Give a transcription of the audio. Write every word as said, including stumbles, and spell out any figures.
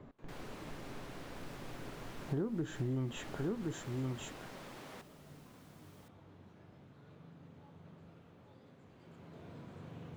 Любишь винчик, любишь винчик.